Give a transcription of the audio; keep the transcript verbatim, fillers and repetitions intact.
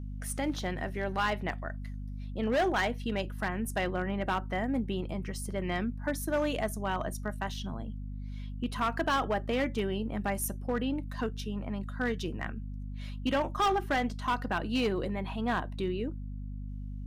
extension of your live network. In real life, you make friends by learning about them and being interested in them personally as well as professionally. You talk about what they are doing and by supporting, coaching, and encouraging them. You don't call a friend to talk about you and then hang up, do you?